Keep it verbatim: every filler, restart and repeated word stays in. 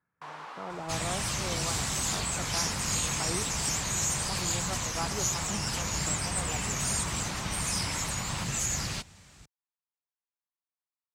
Pero la verdad es que, bueno, sabes que acá en mi país estamos viviendo hace varios años una situación en la que